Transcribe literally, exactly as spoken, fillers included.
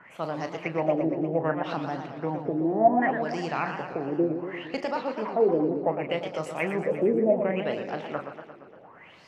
صلى الله عليه محمد بن طولون ولي العهد السعودي للتباحث حول مستجدات تصعيد بين الجانبين. الفلسطيني